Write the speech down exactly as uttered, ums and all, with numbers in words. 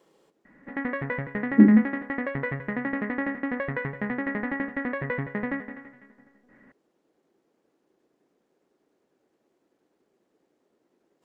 हुँ।